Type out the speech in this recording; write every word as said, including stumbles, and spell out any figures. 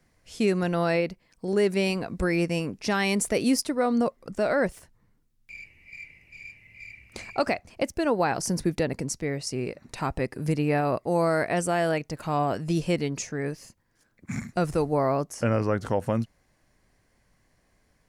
humanoid, living, breathing giants that used to roam the, the earth. Okay, it's been a while since we've done a conspiracy topic video, or as I like to call, the hidden truth of the world. And as I like to call fun.